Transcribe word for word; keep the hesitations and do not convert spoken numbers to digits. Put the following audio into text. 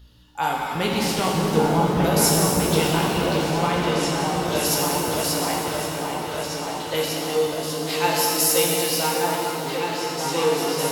Uh, maybe start with the one person. Maybe you find us one person, one person, one person, that has the same desire, has the same desire.